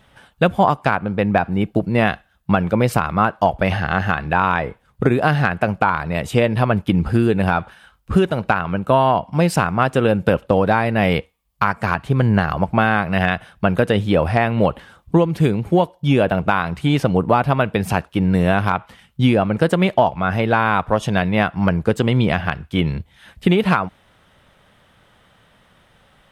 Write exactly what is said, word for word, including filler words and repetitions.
แล้วพออากาศมันเป็นแบบนี้ปุ๊บเนี่ยมันก็ไม่สามารถออกไปหาอาหารได้หรืออาหารต่างๆเนี่ยเช่นถ้ามันกินพืชนะครับพืชต่างๆมันก็ไม่สามารถเจริญเติบโตได้ในอากาศที่มันหนาวมากๆนะฮะมันก็จะเหี่ยวแห้งหมดรวมถึงพวกเหยื่อต่างๆที่สมมติว่าถ้ามันเป็นสัตว์กินเนื้อครับเหยื่อมันก็จะไม่ออกมาให้ล่าเพราะฉะนั้นเนี่ยมันก็จะไม่มีอาหารกินทีนี้ถาม